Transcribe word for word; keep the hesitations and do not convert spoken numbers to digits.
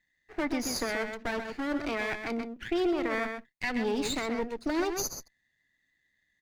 Airport is served by Calm Air and Premier Aviation with flights